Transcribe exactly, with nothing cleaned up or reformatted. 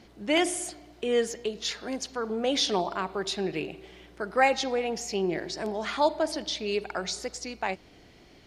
This is a transformational opportunity for graduating seniors and will help us achieve our sixty by